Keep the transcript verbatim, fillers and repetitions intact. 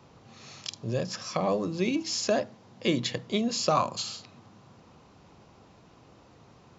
That's how they say it in South.